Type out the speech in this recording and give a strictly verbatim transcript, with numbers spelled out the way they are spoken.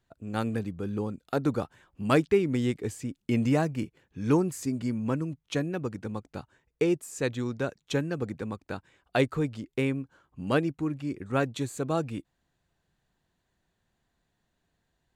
ꯉꯥꯡꯅꯔꯤꯕ ꯂꯣꯟ ꯑꯗꯨꯒ ꯃꯩꯇꯩ ꯃꯌꯦꯛ ꯑꯁꯤ ꯏꯟꯗꯤꯌꯥꯒꯤ ꯂꯣꯟꯁꯤꯡꯒꯤ ꯃꯅꯨꯡ ꯆꯟꯅꯕꯒꯤꯗꯃꯛꯇ ꯑꯩꯠ ꯁꯦꯗꯨꯜꯗ ꯆꯟꯅꯕꯒꯤꯗꯃꯛꯇ ꯑꯩꯈꯣꯏꯒꯤ ꯑꯦꯝ ꯃꯅꯤꯄꯨꯔꯒꯤ ꯔꯥꯖ꯭ꯌ ꯁꯚꯥꯒꯤ